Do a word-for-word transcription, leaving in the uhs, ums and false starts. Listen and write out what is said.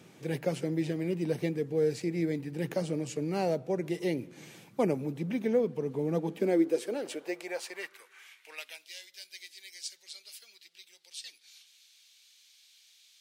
Tres casos en Villa Minetti, la gente puede decir, y veintitrés casos no son nada, porque en... Bueno, multiplíquelo por, con una cuestión habitacional. Si usted quiere hacer esto por la cantidad de habitantes que tiene que ser por Santa Fe, multiplíquelo por cien.